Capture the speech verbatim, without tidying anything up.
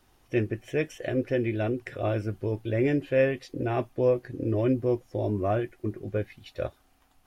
Den Bezirksämtern die Landkreise Burglengenfeld, Nabburg, Neunburg vorm Wald und Oberviechtach.